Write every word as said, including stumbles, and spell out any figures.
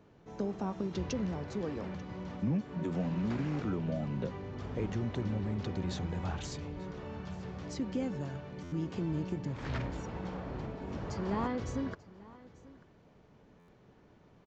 都发挥着重要作用。Nous devons nourrir le monde. È giunto il momento di risollevarsi. Together, we can make a difference. To lives and